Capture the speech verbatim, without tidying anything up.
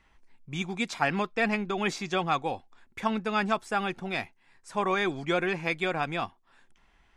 미국이 잘못된 행동을 시정하고 평등한 협상을 통해 서로의 우려를 해결하며